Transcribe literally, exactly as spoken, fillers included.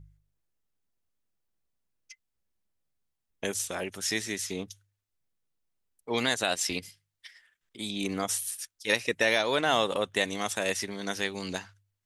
Exacto, sí, sí, sí. Una es así. Y no s- ¿quieres que te haga una o, o te animas a decirme una segunda?